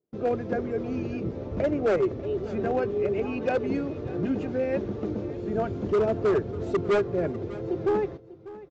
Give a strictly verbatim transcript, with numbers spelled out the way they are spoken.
Going to W W E anyway. So you know what? In A E W, New Japan, so you know what? Get out there. Support them. Support.